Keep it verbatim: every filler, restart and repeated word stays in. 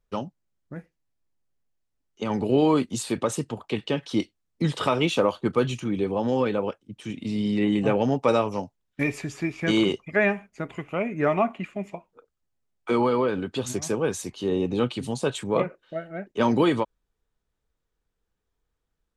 gens. Ouais. Et en gros, il se fait passer pour quelqu'un qui est ultra riche alors que pas du tout. Il est vraiment, il a, vra- il, tou- il- il a Ouais. vraiment pas d'argent. Et c'est c'est- c'est un truc Et vrai, hein. C'est un truc vrai. Il y en a qui font ça. euh, ouais, ouais, le pire c'est que Voilà. c'est vrai, c'est qu'il y a, il y a des gens qui font ça, tu Ouais, vois. ouais, ouais. Et en gros, il va